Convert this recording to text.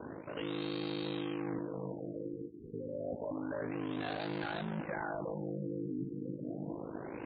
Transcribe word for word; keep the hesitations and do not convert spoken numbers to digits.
الذين أنعمت عليهم